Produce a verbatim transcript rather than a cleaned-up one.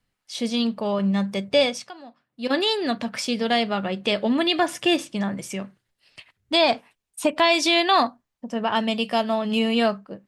主人公になってて、しかもよにんのタクシードライバーがいて、オムニバス形式なんですよ。で、世界中の、例えばアメリカのニューヨーク